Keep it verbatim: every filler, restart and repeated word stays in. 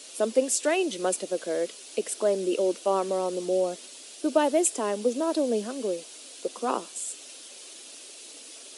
"Something strange must have occurred," exclaimed the old farmer on the moor, who by this time was not only hungry, but cross.